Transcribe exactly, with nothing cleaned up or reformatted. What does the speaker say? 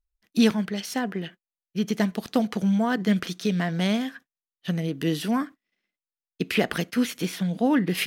irremplaçable. Il était important pour moi d'impliquer ma mère, j'en avais besoin. Et puis après tout, c'était son rôle de